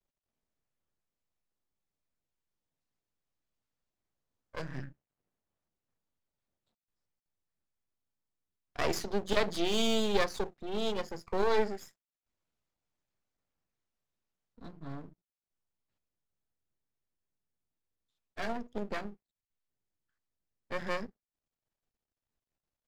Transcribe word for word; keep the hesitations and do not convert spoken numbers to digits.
Aham. Ah, isso do dia a dia, sopinha, essas coisas. Uhum. Ah, que legal. Aham.